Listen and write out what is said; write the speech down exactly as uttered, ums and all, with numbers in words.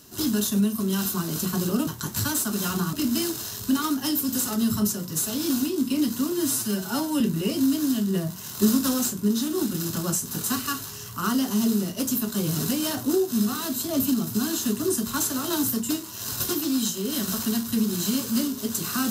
البرشا منكم يعرفوا على الاتحاد الاوروبي قد خاصه بالعام يبداو من عام ألف وتسعمائة وخمسة وتسعين وين كانت تونس اول بلاد من المتوسط من جنوب المتوسط تصحح على هالاتفاقيه هذيا. ومن بعد في ألفين واثناش تونس تحصل على ستاتيو بريفيليجي بارتنير بريفيليجي للاتحاد